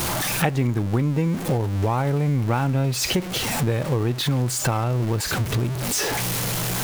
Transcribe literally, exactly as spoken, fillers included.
Adding the winding or whirling roundhouse kick, the original style was complete.